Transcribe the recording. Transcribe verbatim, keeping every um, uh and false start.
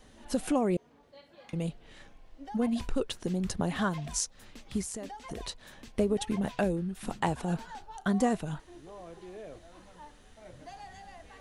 The Florian, when he put them into my hands, he said that they were to be my own forever and ever.